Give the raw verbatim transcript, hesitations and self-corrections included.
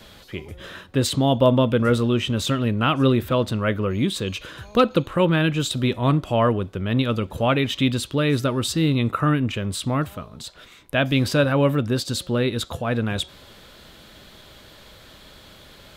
P. This small bump up in resolution is certainly not really felt in regular usage, but the Pro manages to be on par with the many other Quad H D displays that we're seeing in current gen smartphones. That being said, however, this display is quite a nice